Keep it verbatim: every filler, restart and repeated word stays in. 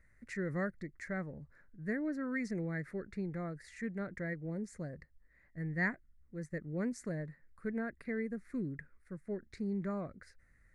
Nature of Arctic travel, there was a reason why fourteen dogs should not drag one sled, and that was that one sled could not carry the food for fourteen dogs.